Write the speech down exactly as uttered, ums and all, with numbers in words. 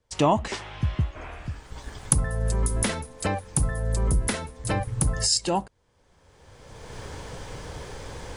Stock. Stock.